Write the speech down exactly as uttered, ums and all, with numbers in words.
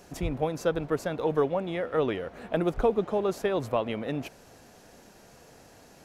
seventeen point seven percent over one year earlier, and with Coca-Cola's sales volume in